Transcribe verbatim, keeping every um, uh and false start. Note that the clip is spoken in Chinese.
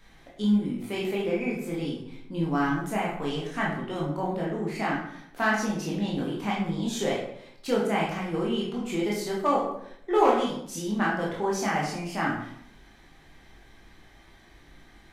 阴雨霏霏的日子里，女王在回汉普顿宫的路上，发现前面有一滩泥水。就在她犹豫不决的时候，洛丽急忙地脱下了身上